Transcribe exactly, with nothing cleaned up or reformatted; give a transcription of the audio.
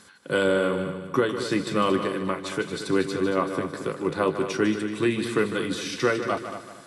Um, great to see Tonali getting match fitness to Italy. I think that would help a treat. Pleased for him that he's straight back